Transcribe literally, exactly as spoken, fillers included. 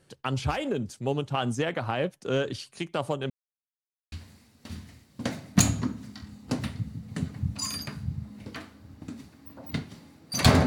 anscheinend momentan sehr gehypt. Äh, ich krieg davon im